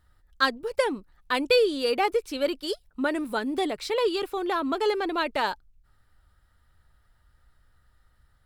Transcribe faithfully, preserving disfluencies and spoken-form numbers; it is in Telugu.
అద్భుతం! అంటే ఈ ఏడాది చివరికి మనం వంద లక్షల ఇయర్ ఫోన్లు అమ్మగలమన్నమాట.